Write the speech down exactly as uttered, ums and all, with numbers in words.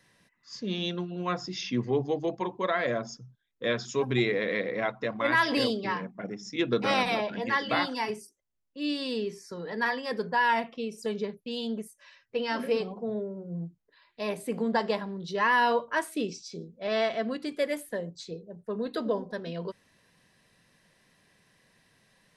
Sim, não, não assisti. Vou, vou, vou procurar essa. É sobre. É, é a É na temática é o quê? É linha. parecida da, da É, é franquia na de Dark? linha. is- Isso, é na linha do Dark, Stranger Things, tem a Ah, ver legal. com é, Segunda Guerra Mundial. Assiste, é, é muito interessante. Foi muito bom também. Eu